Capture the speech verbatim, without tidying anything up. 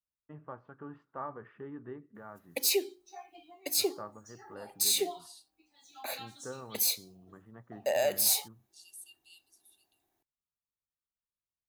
Bem fácil, só que eu estava cheio de gases. Achoo! Achoo! Estava repleto de Achoo! gases. Então, assim, imagina aquele silêncio.